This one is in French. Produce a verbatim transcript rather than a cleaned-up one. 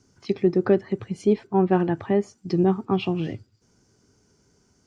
L'article de code répressif envers la presse demeure inchangé.